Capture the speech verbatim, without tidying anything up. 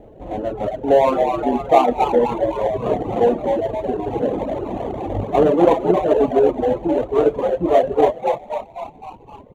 And then the floor inside the building on the little picture we did, you'll see the vertical two by four.